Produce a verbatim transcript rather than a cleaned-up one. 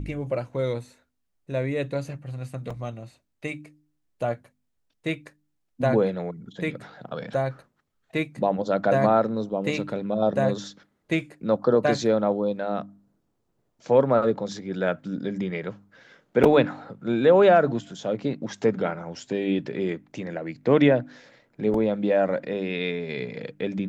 Tiempo para juegos. La vida de todas esas personas está en tus manos. Tic, tac, tic, tac, Bueno, bueno, señor. tic, A ver, tac, tic, vamos a tac, calmarnos, vamos a tic, tac, calmarnos. tic, No creo que tac. sea una buena forma de conseguir la- el dinero. Pero bueno, le voy a dar gusto. Sabe que usted gana, usted eh, tiene la victoria. Le voy a enviar eh, el dinero.